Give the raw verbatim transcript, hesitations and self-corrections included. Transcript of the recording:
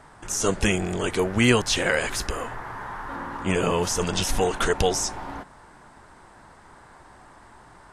Something like a wheelchair expo. You know, something just full of cripples.